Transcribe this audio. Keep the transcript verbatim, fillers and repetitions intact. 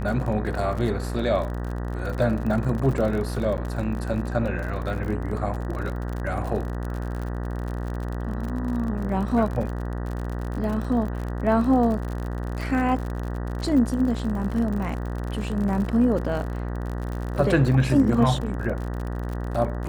男朋友给她喂了饲料，呃，但男朋友不知道这个饲料掺掺掺的人肉，但这个鱼还活着。然后，哦，然后，然后，然后，她震惊的是男朋友买，就是男朋友的。她震惊的是鱼还活着，她